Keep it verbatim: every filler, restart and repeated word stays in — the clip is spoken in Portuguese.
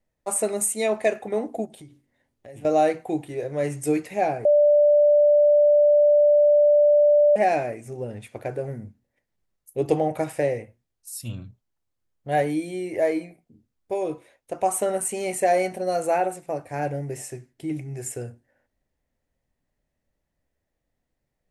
Passando assim, eu quero comer um cookie. Aí você vai lá e cookie, é mais dezoito reais. Reais o lanche pra cada um. Ou tomar um café. Sim. Aí, aí, pô, tá passando assim, aí você entra nas áreas e fala, caramba, esse, que lindo essa.